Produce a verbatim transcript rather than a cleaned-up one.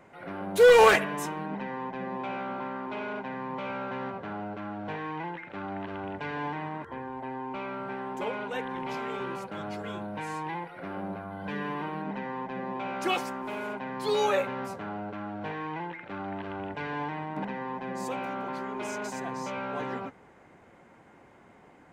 Do it! Don't let your dreams be dreams. Just do it! Some people dream of success while you're